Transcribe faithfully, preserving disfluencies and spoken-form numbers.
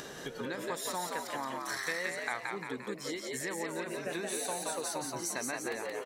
neuf cent quatre-vingt-treize à route de Gaudier, zéro neuf deux cent soixante-dix à Mazères.